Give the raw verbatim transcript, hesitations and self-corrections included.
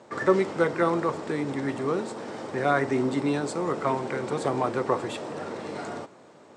Academic background of the individuals, they are either engineers or accountants or some other profession.